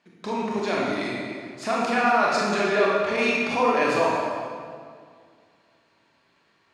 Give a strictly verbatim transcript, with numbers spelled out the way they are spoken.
품 포장지 상쾌한 아침 전략 페이펄에서